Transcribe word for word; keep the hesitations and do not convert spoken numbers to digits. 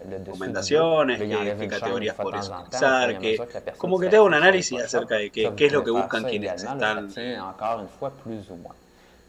recomendaciones, qué, qué categorías podés utilizar, que, como que te haga un análisis acerca de qué, qué es lo que buscan quienes están